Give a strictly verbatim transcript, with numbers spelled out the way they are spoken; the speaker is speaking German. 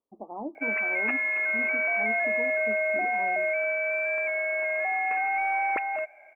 breiten Raum dieses heutige Christi ein.